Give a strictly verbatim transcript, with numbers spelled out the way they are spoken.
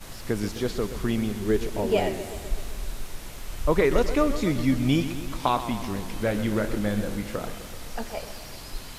because it's just so creamy and rich already. Yes. Okay, let's go to unique coffee drink that you recommend that we try. Okay.